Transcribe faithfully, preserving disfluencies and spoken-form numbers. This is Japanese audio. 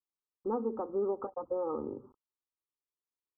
なぜかじゅうごかい建てなのに。